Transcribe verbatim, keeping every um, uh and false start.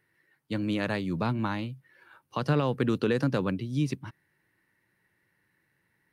ยังมีอะไรอยู่บ้างไหมเพราะถ้าเราไปดูตัวเลขตั้งแต่วันที่ยี่สิบห้า